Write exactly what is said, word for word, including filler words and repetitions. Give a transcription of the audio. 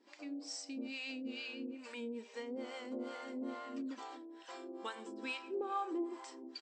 You see me then. One sweet moment